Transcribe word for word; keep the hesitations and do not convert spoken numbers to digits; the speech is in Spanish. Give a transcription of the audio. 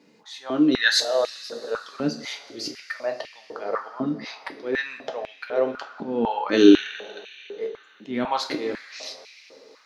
cocción y de asado a altas temperaturas, específicamente con carbón, que pueden provocar un poco el, digamos que